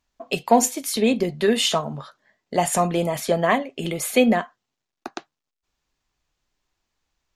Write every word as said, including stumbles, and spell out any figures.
est constituée de deux chambres, l'Assemblée nationale et le Sénat.